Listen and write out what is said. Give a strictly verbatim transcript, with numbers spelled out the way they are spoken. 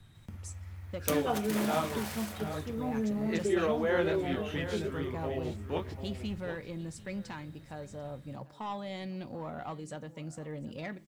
that so, uh, if you're aware that we treated through whole books, hay fever in the springtime because of, you know, pollen or all these other things that are in the air.